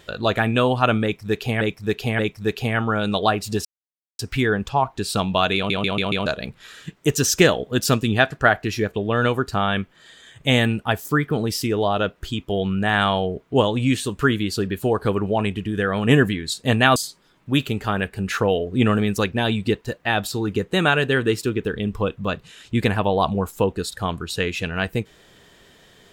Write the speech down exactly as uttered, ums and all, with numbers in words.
Like, I know how to make the cam, make the cam, make the camera and the lights disappear and talk to somebody on, on, on, on setting. It's a skill. It's something you have to practice. You have to learn over time. And I frequently see a lot of people now, well, used to previously before COVID, wanting to do their own interviews. And now we can kind of control, you know what I mean? It's like now you get to absolutely get them out of there. They still get their input, but you can have a lot more focused conversation. And I think